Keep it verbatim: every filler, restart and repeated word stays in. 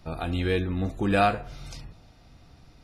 a nivel muscular.